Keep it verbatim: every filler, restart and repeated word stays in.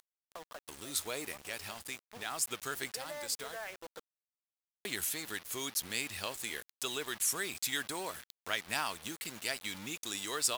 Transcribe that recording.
Lose weight and get healthy? Now's the perfect time to start. Your favorite foods made healthier, delivered free to your door. Right now, you can get uniquely yours all